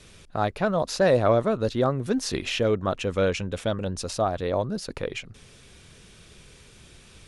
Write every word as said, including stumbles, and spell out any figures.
I cannot say, however, that young Vincy showed much aversion to feminine society on this occasion.